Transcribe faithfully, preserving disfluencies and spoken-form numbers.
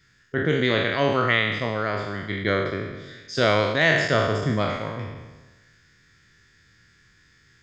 There couldn't be like an overhang somewhere else where you could go to. So that stuff was too much for me.